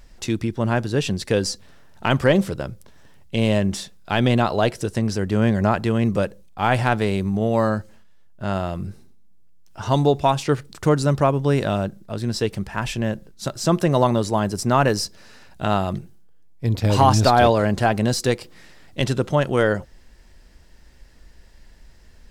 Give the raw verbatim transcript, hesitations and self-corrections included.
to people in high positions because I'm praying for them. And I may not like the things they're doing or not doing, but I have a more um, humble posture towards them probably. Uh, I was going to say compassionate, so, something along those lines. It's not as um, hostile or antagonistic. And to the point where